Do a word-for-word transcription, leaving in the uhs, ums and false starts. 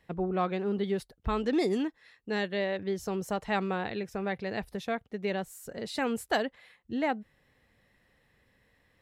bolagen under just pandemin, när vi som satt hemma liksom verkligen eftersökte deras tjänster, ledde